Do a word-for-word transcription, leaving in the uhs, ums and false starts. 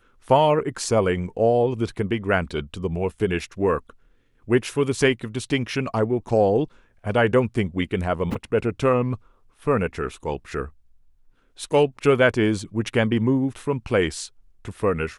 far excelling all that can be granted to the more finished work, which for the sake of distinction I will call, and I don't think we can have a much better term, furniture sculpture. Sculpture, that is, which can be moved from place to furnish